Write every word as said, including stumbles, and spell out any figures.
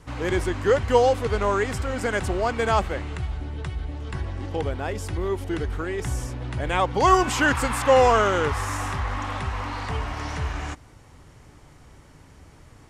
It is a good goal for the Nor'easters, and it's one to nothing. He pulled a nice move through the crease, and now Bloom shoots and scores.